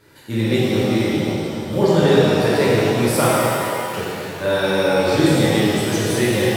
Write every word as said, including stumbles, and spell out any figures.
или летнего периода. Можно ли затягивать пояса э, жизни, с точки зрения